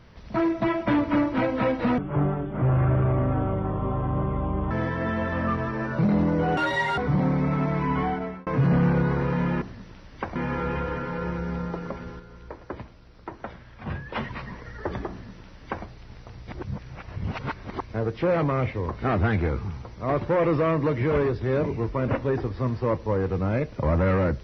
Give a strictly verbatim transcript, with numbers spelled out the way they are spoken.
Have a chair, Marshal. Oh, thank you. Our quarters aren't luxurious here, but we'll find a place of some sort for you tonight. Well, there are